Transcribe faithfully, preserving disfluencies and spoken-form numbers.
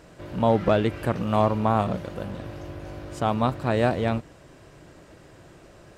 mau balik ke normal katanya. Sama kayak yang